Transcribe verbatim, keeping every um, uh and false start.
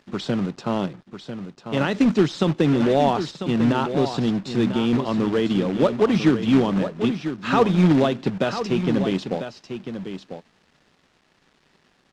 percent of the time. Percent of the time. And I think there's something and lost something in not lost listening to the game on the radio. What What is your view on that? What is your How do you like to best take in a baseball? Best take in a baseball.